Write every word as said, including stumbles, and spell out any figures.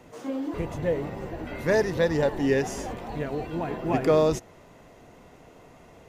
Here today? Very, very happy, yes. Yeah, why? Why? Because